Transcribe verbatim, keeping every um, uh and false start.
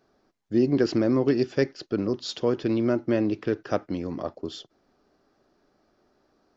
Wegen des Memory-Effekts benutzt heute niemand mehr Nickel-Cadmium-Akkus.